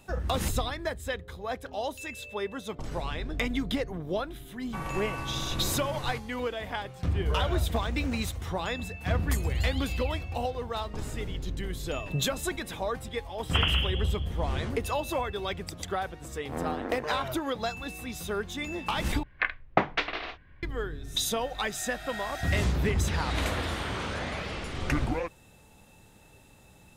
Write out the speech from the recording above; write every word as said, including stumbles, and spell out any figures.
A sign that said collect all six flavors of Prime and you get one free wish. So I knew what I had to do. I was finding these Primes everywhere and was going all around the city to do so. Just like it's hard to get all six flavors of Prime, it's also hard to like and subscribe at the same time. And after relentlessly searching, I collected flavors. So I set them up and this happened. Congrats.